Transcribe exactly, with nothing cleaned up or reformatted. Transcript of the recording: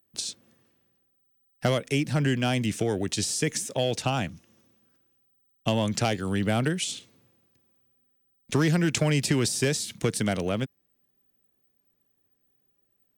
How about eight hundred ninety-four, which is sixth all-time among Tiger rebounders? three hundred twenty-two assists puts him at eleventh.